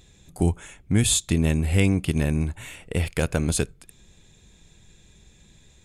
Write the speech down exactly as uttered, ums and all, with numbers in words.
mystinen, henkinen, ehkä tämmöiset